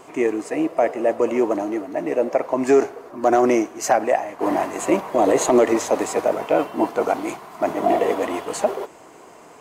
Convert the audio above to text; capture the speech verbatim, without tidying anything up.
तीहरू चाहिँ पार्टीलाई बलियो बनाउने भन्दा निरन्तर कमजोर बनाउने हिसाबले आएको हुनाले चाहिँ उहाँलाई संगठित सदस्यताबाट मुक्त गर्ने भन्ने निर्णय गरिएको छ।